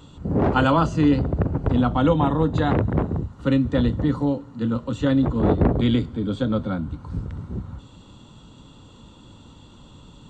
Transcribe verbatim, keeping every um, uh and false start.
a la base en la Paloma Rocha, frente al espejo del oceánico del este, del Océano Atlántico.